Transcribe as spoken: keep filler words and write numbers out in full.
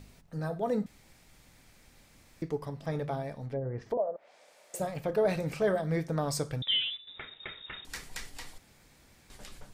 Now, one people complain about it on various forums is that if I go ahead and clear it and move the mouse up and